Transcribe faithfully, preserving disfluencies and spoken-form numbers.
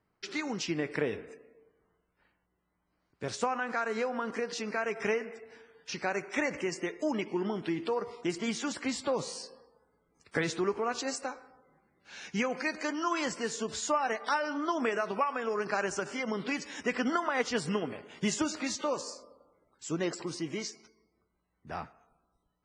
Știu în cine cred. Persoana în care eu mă încred și în care cred și care cred că este unicul mântuitor este Iisus Hristos. Crezi tu lucrul acesta? Eu cred că nu este sub soare alt nume dat oamenilor în care să fie mântuiți decât numai acest nume, Iisus Hristos. Sună exclusivist? Da.